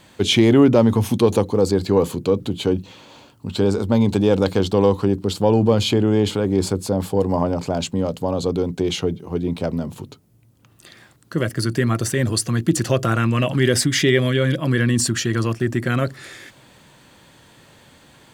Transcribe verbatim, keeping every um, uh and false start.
hogy sérült, de amikor futott, akkor azért jól futott, úgyhogy, úgyhogy ez, ez megint egy érdekes dolog, hogy itt most valóban sérülés, vagy egész egyszerűen formahanyatlás miatt van az a döntés, hogy, hogy inkább nem fut. Következő témát azt én hoztam, egy picit határán van, amire szüksége van, amire nincs szükség az atlétikának.